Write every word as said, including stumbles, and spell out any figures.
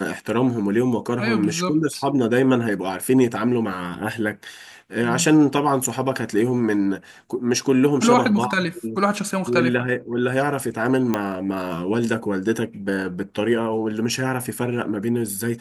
احترامهم وليهم ايوه وقارهم. مش كل بالظبط. اصحابنا دايما هيبقوا عارفين يتعاملوا مع اهلك، آه، مم. عشان طبعا صحابك هتلاقيهم من ك- مش كلهم كل شبه واحد بعض. مختلف، كل واحد شخصية واللي مختلفة. هي... واللي هيعرف يتعامل مع مع والدك والدتك ب... بالطريقة، واللي مش هيعرف يفرق ما بين ازاي